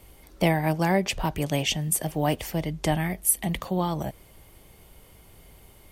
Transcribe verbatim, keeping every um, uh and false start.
There are large populations of white-footed dunarts and koalas.